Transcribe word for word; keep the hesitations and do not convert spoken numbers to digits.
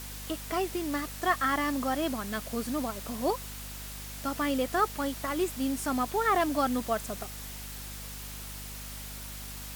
एक्काइस दिन मात्र आराम गरे भन्न खोज्नु भएको हो? तपाईँले त पैँतालिस दिनसम्म पो आराम गर्नुपर्छ त।